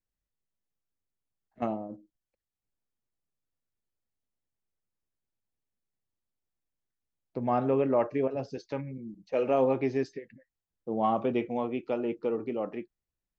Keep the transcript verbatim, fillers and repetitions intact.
हाँ तो मान लो अगर लॉटरी वाला सिस्टम चल रहा होगा किसी स्टेट में, तो वहां पे देखूंगा कि कल एक करोड़ की लॉटरी